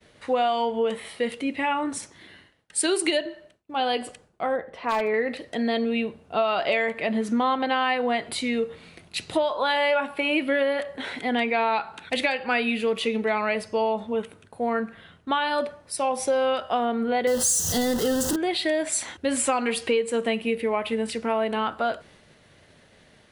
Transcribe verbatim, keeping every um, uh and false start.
twelve with fifty pounds. So it was good. My legs aren't tired. And then we, uh, Eric and his mom and I went to Chipotle, my favorite. And I got, I just got my usual chicken brown rice bowl with corn, mild salsa, um, lettuce, and it was delicious. Missus Saunders paid, so thank you if you're watching this. You're probably not, but